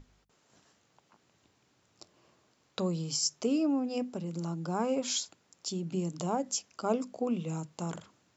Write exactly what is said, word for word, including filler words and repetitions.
то есть ты мне предлагаешь тебе дать калькулятор